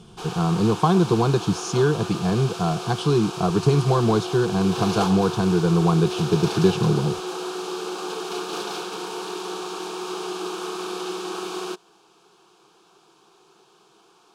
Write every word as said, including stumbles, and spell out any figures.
Um, and you'll find that the one that you sear at the end uh, actually uh, retains more moisture and comes out more tender than the one that you did the traditional way.